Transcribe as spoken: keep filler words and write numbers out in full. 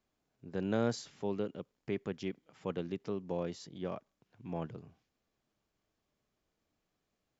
the nurse folded a paper jib for the little boy's yacht model